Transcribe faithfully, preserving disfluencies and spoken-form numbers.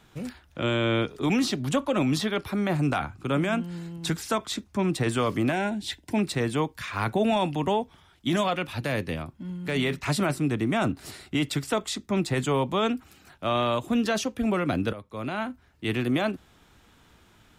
네? 어, 음식 무조건 음식을 판매한다. 그러면 음. 즉석식품 제조업이나 식품 제조 가공업으로 인허가를 받아야 돼요. 음. 그러니까 예를 다시 말씀드리면 이 즉석식품 제조업은 어, 혼자 쇼핑몰을 만들었거나 예를 들면